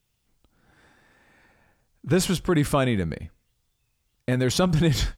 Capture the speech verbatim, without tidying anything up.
This was pretty funny to me. And there's something